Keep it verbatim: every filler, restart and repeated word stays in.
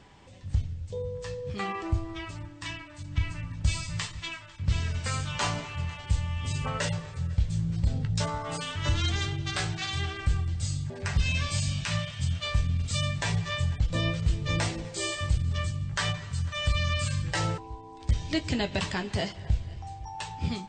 ልክ ነበር ካንተ